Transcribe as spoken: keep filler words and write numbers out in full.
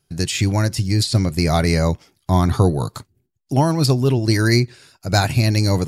that she wanted to use some of the audio on her work. Lauren was a little leery about handing over